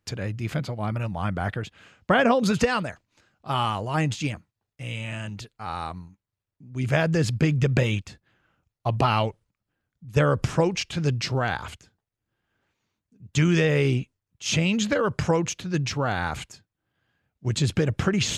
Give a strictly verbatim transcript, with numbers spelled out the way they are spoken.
today, defensive linemen and linebackers. Brad Holmes is down there, uh, Lions G M. And um, we've had this big debate about their approach to the draft. Do they change their approach to the draft, which has been a pretty